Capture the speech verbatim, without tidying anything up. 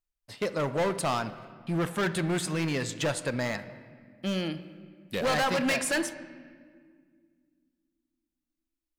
Hitler Wotan, he referred to Mussolini as just a man. Mm. Yeah. Well, that would make that, sense.